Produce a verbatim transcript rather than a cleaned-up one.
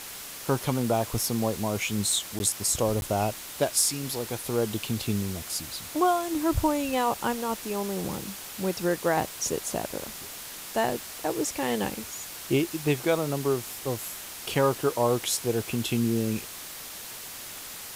her coming back with some White Martians was the start of that. That seems like a thread to continue next season. Well, and her pointing out, I'm not the only one with regrets, et cetera. That that was kind of nice. It, they've got a number of, of character arcs that are continuing